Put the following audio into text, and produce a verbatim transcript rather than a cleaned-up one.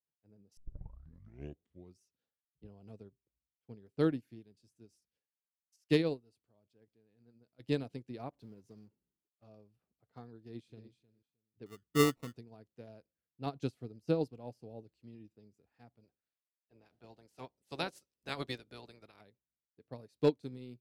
and then the was, you know, another twenty or thirty feet. It's just this scale of this project, and, and then again, I think the optimism of a congregation that would build something like that, not just for themselves, but also all the community things that happen in that building. So, so that's that would be the building that I that probably spoke to me